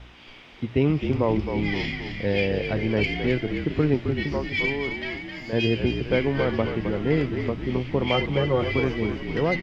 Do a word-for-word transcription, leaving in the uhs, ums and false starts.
que tem um timbalzinho é, ali na esquerda, porque, por exemplo, um timbal de dois, né, de repente você pega uma bateria mesmo, só que num formato menor, por exemplo. Eu acho